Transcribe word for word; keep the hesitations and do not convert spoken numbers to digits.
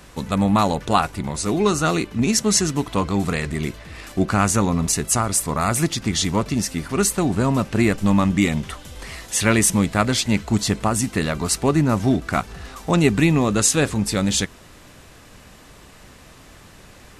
da mu malo platimo za ulaz, ali nismo se zbog toga uvredili. Ukazalo nam se carstvo različitih životinjskih vrsta u veoma prijatnom ambijentu. Sreli smo i tadašnjeg kućepazitelja, gospodina Vuka. On je brinuo da sve funkcioniše